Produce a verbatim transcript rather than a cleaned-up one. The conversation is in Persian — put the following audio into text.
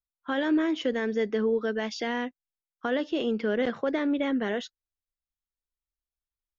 حالا من شدم ضد حقوق بشر؟ حالا که اینطوره خودم میرم براش